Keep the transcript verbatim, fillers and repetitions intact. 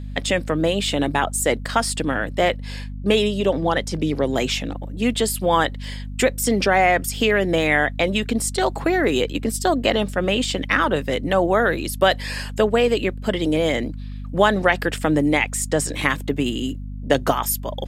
much information about said customer that maybe you don't want it to be relational. You just want drips and drabs here and there, and you can still query it. You can still get information out of it, no worries. But the way that you're putting it in, one record from the next doesn't have to be the gospel.